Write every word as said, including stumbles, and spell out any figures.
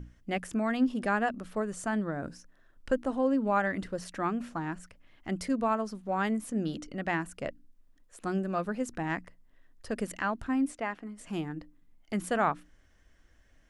Next morning he got up before the sun rose, put the holy water into a strong flask, and two bottles of wine and some meat in a basket, slung them over his back, took his alpine staff in his hand, and set off.